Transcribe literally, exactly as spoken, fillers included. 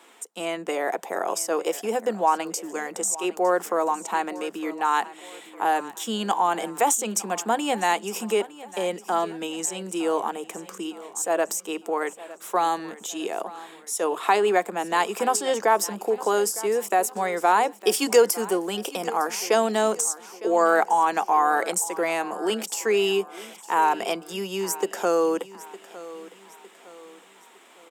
in their apparel. So if you have been wanting to learn to skateboard for a long time and maybe you're not um, keen on investing too much money in that, you can get an amazing deal on a complete setup skateboard from Geo. So highly recommend that. You can also just grab some cool clothes too if that's more your vibe. If you go to the link in our show notes or on our Instagram link tree um, and you use the code